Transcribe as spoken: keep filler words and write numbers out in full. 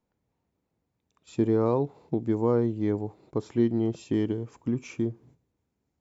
сериал убивая еву последняя серия включи